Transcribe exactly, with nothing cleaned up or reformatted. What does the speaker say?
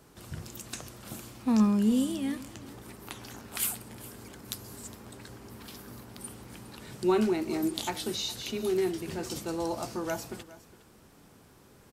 Oh yeah. One went in. Actually, she went in because of the little upper respiratory.